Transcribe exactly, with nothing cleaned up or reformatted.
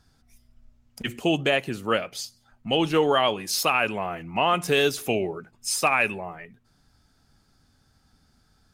They've pulled back his reps. Mojo Rawley, sidelined. Montez Ford, sidelined.